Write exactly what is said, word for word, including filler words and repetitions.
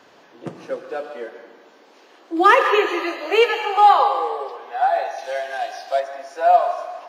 I'm getting choked up here. Why can't you just leave us alone? Oh, nice, very nice. Feisty selves.